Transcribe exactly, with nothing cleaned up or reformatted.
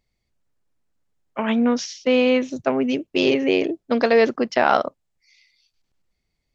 Ay, no sé, eso está muy difícil. Nunca lo había escuchado.